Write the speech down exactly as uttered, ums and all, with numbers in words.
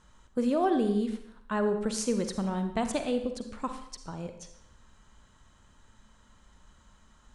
With your leave, I will pursue it when I am better able to profit by it.